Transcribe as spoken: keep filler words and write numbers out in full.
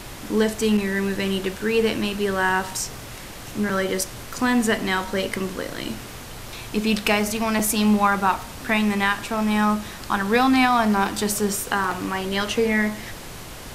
lifting, you remove any debris that may be left, and really just cleanse that nail plate completely. If you guys do want to see more about preparing the natural nail on a real nail and not just this um, my nail trainer